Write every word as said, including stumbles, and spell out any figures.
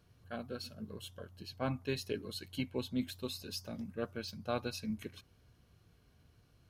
Cada a los participantes de los equipos mixtos están representadas en gris.